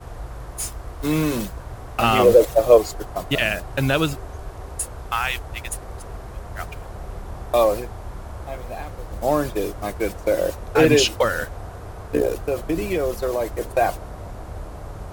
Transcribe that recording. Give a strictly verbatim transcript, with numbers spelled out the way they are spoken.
Mm. Um, he was like the host or something. Yeah, and that was my biggest. Oh, I mean, the apples and oranges, my good sir. I'm it sure. Is, the, the videos are like, it's that